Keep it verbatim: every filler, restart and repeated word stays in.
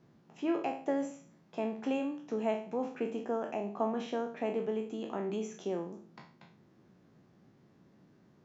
Few actors can claim to have both critical and commercial credibility on this scale.